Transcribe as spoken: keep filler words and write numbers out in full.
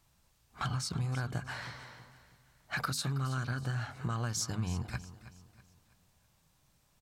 Mala som ju rada. Ako som mala rada malé semienka.